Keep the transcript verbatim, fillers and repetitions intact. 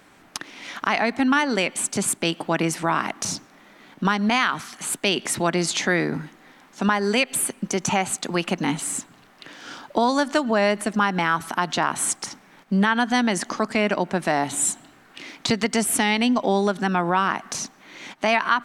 I open my lips to speak what is right. My mouth speaks what is true, for my lips detest wickedness. All of the words of my mouth are just. None of them is crooked or perverse. To the discerning, all of them are right. They are up